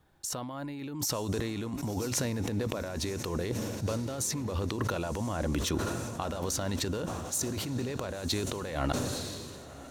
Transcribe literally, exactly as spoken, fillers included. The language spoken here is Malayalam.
സമാനയിലും സൗദരയിലും മുഗൾ സൈന്യത്തിൻ്റെ പരാജയത്തോടെ ബന്ദാ സിംഗ് ബഹദൂർ കലാപം ആരംഭിച്ചു. അത് അവസാനിച്ചത് സിർഹിന്ദിലെ പരാജയത്തോടെയാണ്.